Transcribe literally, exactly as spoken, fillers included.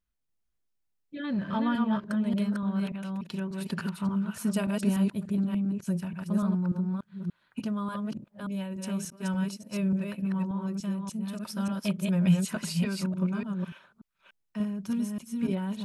Yani Alanya hakkında genel olarak fikir oluştu kafamda. Sıcak bir yer, iklimlerinin sıcak falan anlamında. Klimalar bir yerde çalışacağım için, evimde klimalı olacağı için çok sorun etmemeye çalışıyorum bunu. E, turistik bir yer.